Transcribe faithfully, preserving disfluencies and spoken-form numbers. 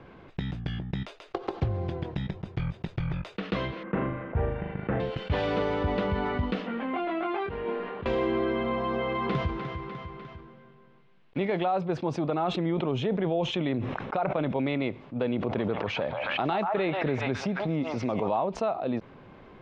Nekaj glasbe smo si v današnjem jutru že privoščili, kar pa ne pomeni, da ni potrebe po še. A najprej k razglasitvi zmagovalca ali